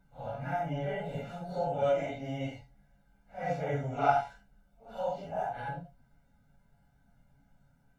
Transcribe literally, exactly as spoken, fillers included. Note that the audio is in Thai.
ก่อนหน้านี้ได้เห็นทั้งตัวเบอร์ดีๆให้เคยรู้ละว่าเขาคิดแบบนั้น